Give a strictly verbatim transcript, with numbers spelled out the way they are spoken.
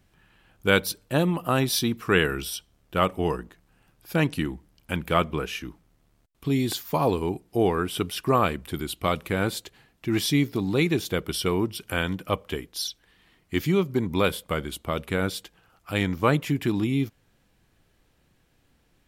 That's M I C prayers dot org. Thank you, and God bless you. Please follow or subscribe to this podcast to receive the latest episodes and updates. If you have been blessed by this podcast, I invite you to leave